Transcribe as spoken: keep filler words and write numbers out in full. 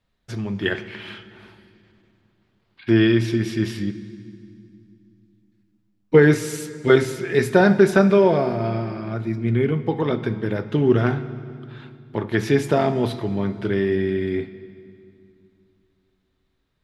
mundial. Sí, sí, sí, sí. Pues, pues está empezando a disminuir un poco la temperatura, porque sí estábamos como entre